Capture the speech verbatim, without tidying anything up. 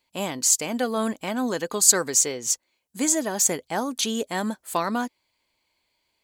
and standalone analytical services. Visit us at L G M Pharma.